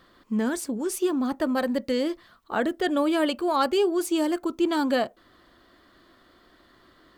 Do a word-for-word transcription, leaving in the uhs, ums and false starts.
Nurse ஊசிய மாத்த மறந்துட்டு அடுத்த நோயாளிக்கும் அதே ஊசியால குத்தினாங்க.